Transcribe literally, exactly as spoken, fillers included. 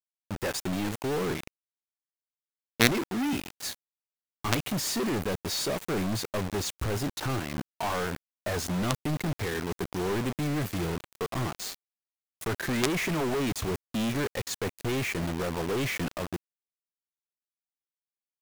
Destiny of Glory. And it reads, I consider that the sufferings of this present time are as nothing compared with the glory to be revealed for us. For creation awaits with eager expectation the revelation of the